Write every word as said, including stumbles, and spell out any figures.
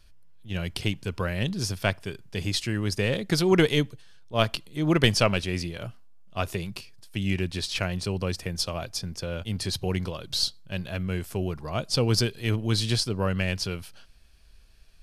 you know, keep the brand is the fact that the history was there, because it would have it, like it would have been so much easier, I think, for you to just change all those ten sites into into Sporting Globes and, and move forward, right? So was it, it was it just the romance of